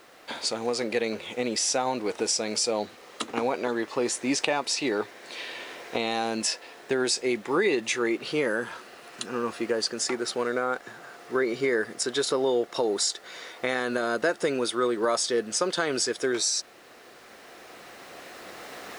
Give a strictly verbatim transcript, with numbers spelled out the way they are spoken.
so I wasn't getting any sound with this thing, so I went and I replaced these caps here, and there's a bridge right here. I don't know if you guys can see this one or not. Right here, it's a, just a little post, and uh, that thing was really rusted, and sometimes if there's